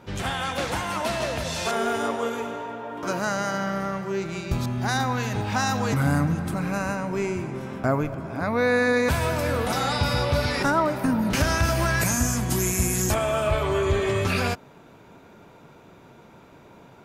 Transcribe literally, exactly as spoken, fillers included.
Highway, highway, the highways, highway and highway, highway to highway, highway to highway, highway, highway, highway, highway.